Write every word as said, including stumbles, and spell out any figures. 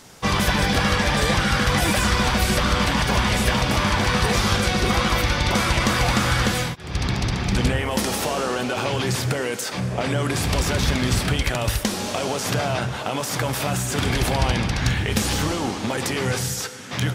The name of the Father and the Holy Spirit, I know this possession you speak of. I was there, I must confess to the divine. It's true, my dearest.